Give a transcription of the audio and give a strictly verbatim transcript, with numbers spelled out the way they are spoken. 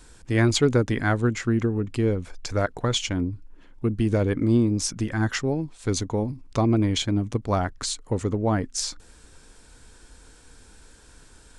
The answer that the average reader would give to that question would be that it means the actual physical domination of the blacks over the whites.